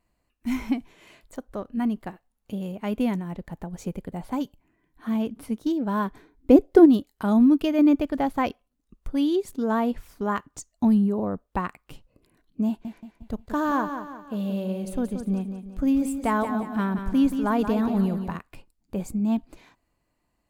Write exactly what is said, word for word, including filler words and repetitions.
ちょっと何か、えー、アイデアのある方教えてください。はい、次はベッドに仰向けで寝てください。Please lie flat on your back ね、とか、えー、そうですね Please, down, uh, please lie down on your back ですね。